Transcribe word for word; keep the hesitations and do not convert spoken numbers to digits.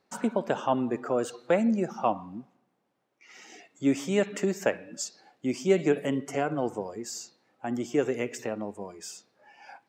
ask people to hum because when you hum, you hear two things. You hear your internal voice and you hear the external voice.